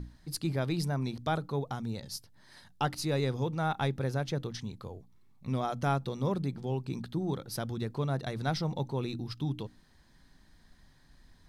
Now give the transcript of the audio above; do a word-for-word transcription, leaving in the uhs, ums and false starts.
a významných parkov a miest. Akcia je vhodná aj pre začiatočníkov. No a táto Nordic Walking Tour sa bude konať aj v našom okolí už túto